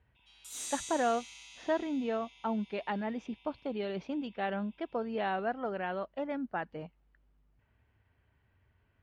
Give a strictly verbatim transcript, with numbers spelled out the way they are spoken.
Kasparov se rindió, aunque análisis posteriores indicaron que podía haber logrado el empate.